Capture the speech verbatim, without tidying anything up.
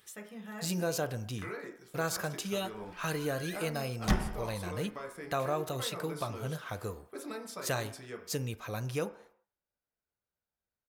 जिंगा जादों दि राजखान्थिया हारियारि एना-एनि गलायनानै दावराव-दावसिखौ बांहोनो हागौ, जाय जोंनि फालांगियाव